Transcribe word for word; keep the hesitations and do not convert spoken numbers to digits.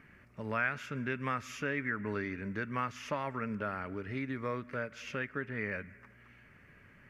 Alas, and did my Savior bleed, and did my Sovereign die, would he devote that sacred head